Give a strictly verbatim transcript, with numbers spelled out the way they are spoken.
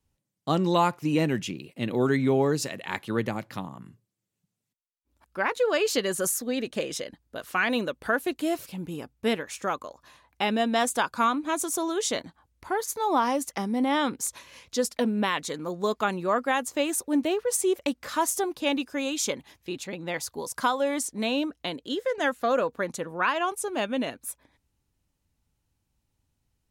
Unlock the energy and order yours at Acura dot com. Graduation is a sweet occasion, but finding the perfect gift can be a bitter struggle. M M S dot com has a solution. Personalized M and M's. Just imagine the look on your grad's face when they receive a custom candy creation featuring their school's colors, name, and even their photo printed right on some M and M's.